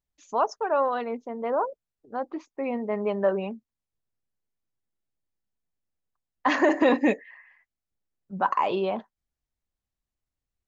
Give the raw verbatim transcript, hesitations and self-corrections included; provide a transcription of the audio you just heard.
¿Fósforo o el encendedor? No te estoy entendiendo bien. Vaya.